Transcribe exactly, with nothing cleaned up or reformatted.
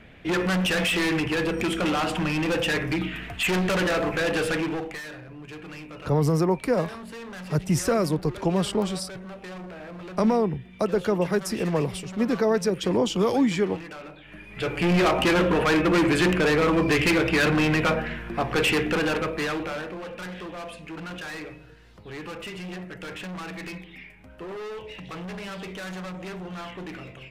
ये अपना check share नहीं किया, जबकि उसका लास्ट महीने का चेक भी छिहत्तर हजार रुपए है, जैसा कि वो कह रहा है, मुझे तो नहीं पता כמה זמן זה לוקח. הטיסה הזאת עד קומה שלוש עשרה. אמרנו, עד דקה וחצי אין מה לחשוש, מדקה וחצי עד שלוש ראוי שלא. जबकि आपकी अगर प्रोफाइल पे कोई विजिट करेगा और वो देखेगा कि हर महीने का आपका छिहत्तर हजार का पे आउट आ रहा है, तो वो अट्रैक्ट होगा, आपसे जुड़ना चाहेगा, और ये तो अच्छी चीज है, अट्रैक्शन मार्केटिंग। तो बंदे ने यहाँ पे क्या जवाब दिया वो मैं आपको दिखाता हूँ।